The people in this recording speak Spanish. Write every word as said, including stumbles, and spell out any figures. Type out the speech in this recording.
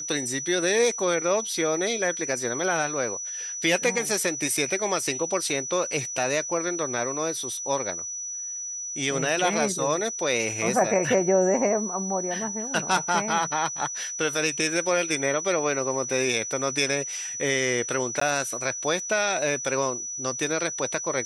principio de escoger dos opciones y las explicaciones me las das luego. Fíjate que el Claro. sesenta y siete coma cinco por ciento está de acuerdo en donar uno de sus órganos. Y una ¿En de las serio? razones, pues, O es sea, esa. que, que yo dejé a morir a más de uno. Ok. Preferiste irte por el dinero, pero bueno, como te dije, esto no tiene eh, preguntas, respuestas, eh, perdón, no tiene respuestas correctas.